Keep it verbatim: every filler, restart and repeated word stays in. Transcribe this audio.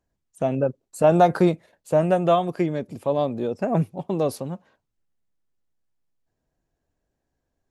Senden senden kıy senden daha mı kıymetli falan diyor, tamam mı? Ondan sonra